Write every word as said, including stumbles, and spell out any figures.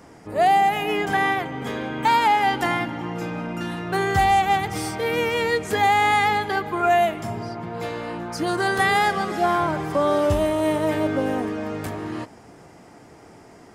Amen, amen. Blessings and the praise to the Lamb of God forever.